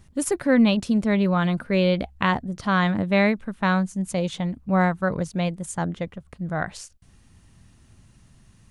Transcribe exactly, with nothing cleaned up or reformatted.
This occurred in eighteen thirty-one and created, at the time, a very profound sensation wherever it was made the subject of converse.